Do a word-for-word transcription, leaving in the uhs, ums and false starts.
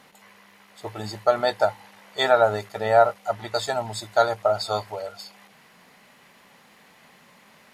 Su principal meta era la de crear aplicaciones musicales para softwares.